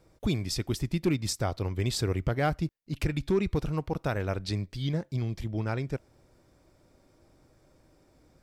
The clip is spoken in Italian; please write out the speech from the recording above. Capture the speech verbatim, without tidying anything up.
Quindi, se questi titoli di Stato non venissero ripagati, i creditori potranno portare l'Argentina in un tribunale internazionale.